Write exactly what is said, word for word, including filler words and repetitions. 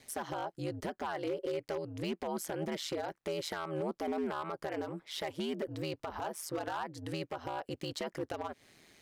सः युद्धकाले एतौ द्वीपौ सन्दृश्य तेषां नूतनं नामकरणं शहीद द्वीपः स्वराज द्वीपः इति च कृतवान्।